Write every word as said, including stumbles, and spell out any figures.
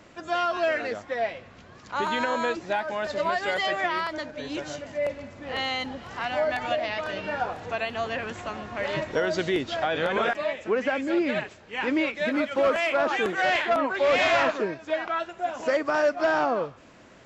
The Awareness Day. Did you know um, Miss Zach Morris was Mister F A T? They were on the beach, and I don't remember what happened, but I know there was some party. There was a beach. I, I know that. What does that mean? Give me, give me full expression. Give me full expression. Say by the bell. Say by the bell.